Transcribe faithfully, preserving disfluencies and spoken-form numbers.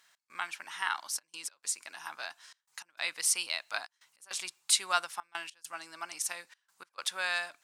management house, and he's obviously going to have a kind of oversee it, but it's actually two other fund managers running the money. So we've got to a